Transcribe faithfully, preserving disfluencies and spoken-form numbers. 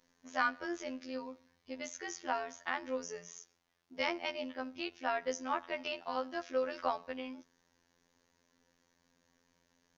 Examples include hibiscus flowers and roses. Then an incomplete flower does not contain all the floral components.